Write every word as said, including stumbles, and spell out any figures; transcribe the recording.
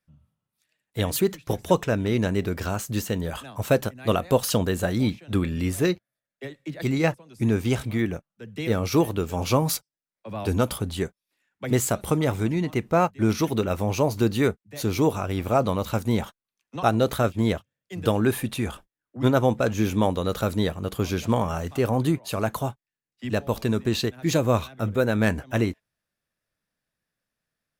Et ensuite, pour proclamer une année de grâce du Seigneur. En fait, dans la portion d'Ésaïe d'où il lisait, il y a une virgule et un jour de vengeance de notre Dieu. Mais sa première venue n'était pas le jour de la vengeance de Dieu. Ce jour arrivera dans notre avenir. Pas notre avenir, dans le futur. Nous n'avons pas de jugement dans notre avenir. Notre jugement a été rendu sur la croix. Il a porté nos péchés. Puis-je avoir un bon amen? Allez.